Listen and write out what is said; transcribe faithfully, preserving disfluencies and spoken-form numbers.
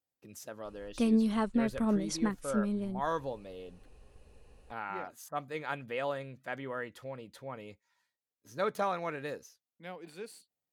and several other issues. Can you have my There's promise, Maximilian? Marvel made uh, yeah. something unveiling February twenty twenty. There's no telling what it is. Now, is this